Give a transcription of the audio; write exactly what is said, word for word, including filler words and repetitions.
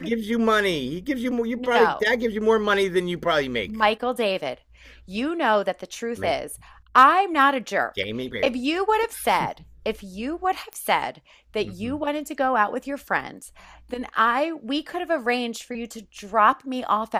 gives you money. He gives you more. You probably no. Dad gives you more money than you probably make. Michael David, you know that the truth right. is, I'm not a jerk. Jamie, if you would have said, if you would have said that mm-hmm. you wanted to go out with your friends, then I we could have arranged for you to drop me off